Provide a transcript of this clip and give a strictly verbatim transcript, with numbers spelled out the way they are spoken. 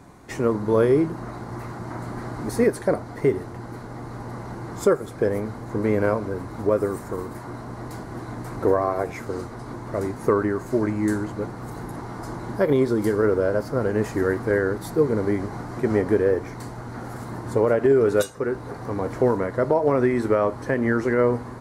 Of the blade. You see it's kind of pitted. Surface pitting from being out in the weather for garage for probably thirty or forty years, but I can easily get rid of that. That's not an issue right there. It's still going to be give me a good edge. So what I do is I put it on my Tormek. I bought one of these about ten years ago.